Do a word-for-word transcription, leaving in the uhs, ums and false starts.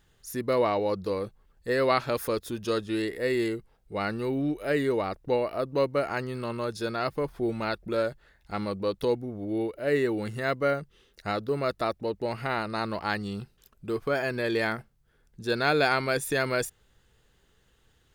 si be wòawɔ dɔ eye wòaxe fetu dzɔdzɔe eye wòanyo wu eye wòakpɔ egbɔ be anyinɔnɔ dze na eƒe ƒomea kple amegbetɔ bubuwo eye wòhiã be hadometakpɔkpɔ hã nanɔ anyi. Ɖoƒe enelia. Dze na le ame sia ame